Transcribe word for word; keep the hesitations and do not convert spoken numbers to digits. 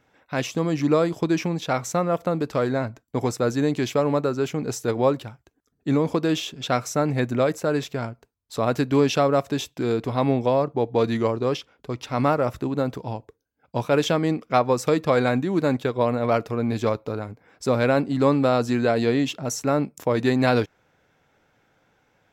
هشتم ژولای خودشون شخصا رفتن به تایلند. نخست وزیر این کشور اومد ازشون استقبال کرد. ایلون خودش شخصا هدلایت سرش کرد. ساعت دو شب رفتش تو همون غار با بادیگارداش تا کمر رفته بودن تو آب. آخرش هم این غواصهای تایلندی بودن که غارنوردها رو نجات دادن. ظاهرا ایلون و زیردریاییش اصلا فایده‌ای نداشت.